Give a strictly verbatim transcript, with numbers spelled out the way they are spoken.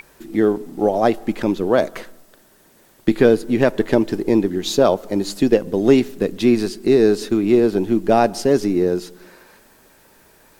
your life becomes a wreck. Because you have to come to the end of yourself, and it's through that belief that Jesus is who he is and who God says he is